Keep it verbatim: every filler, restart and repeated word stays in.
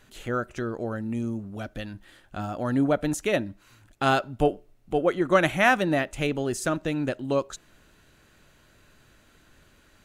character or a new weapon uh, or a new weapon skin. Uh, but but what you're going to have in that table is something that looks